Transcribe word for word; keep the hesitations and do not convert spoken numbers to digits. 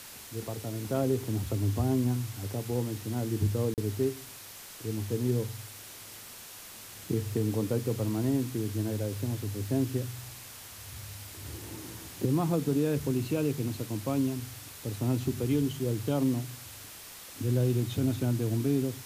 departamentales que nos acompañan. Acá puedo mencionar al diputado L P T, que hemos tenido este, un contacto permanente y a quien agradecemos su presencia. Demás autoridades policiales que nos acompañan, personal superior y subalterno de la Dirección Nacional de Bomberos,